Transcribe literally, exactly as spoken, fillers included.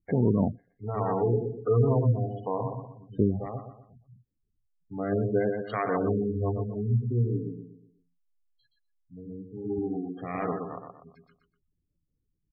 ou não? Não, eu não só, Sim. tá? Mas é, cara, é um jogo muito, muito caro, cara.